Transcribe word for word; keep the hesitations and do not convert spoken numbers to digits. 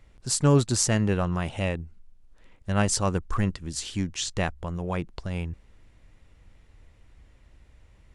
The snows descended on my head, and I saw the print of his huge step on the white plain.